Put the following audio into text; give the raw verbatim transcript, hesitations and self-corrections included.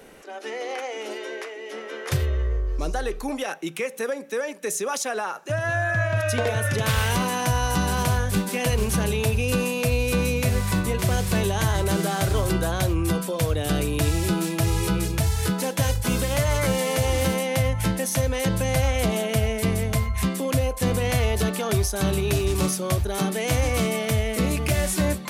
Mándale cumbia y que este veinte veinte se vaya a la... ¡Eh! Chicas ya quieren salir y el pata y la anda rondando por ahí. Ya te activé S M P, ponete bella que hoy salimos otra vez. Y que se